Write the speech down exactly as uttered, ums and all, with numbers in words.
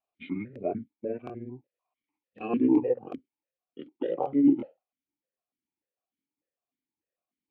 Sí, igual, pero yo digo normal. Espera,